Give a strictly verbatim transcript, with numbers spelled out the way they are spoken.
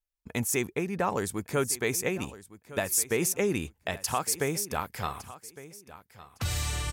and save eighty dollars with code space eighty. That's space eighty at Talkspace dot com.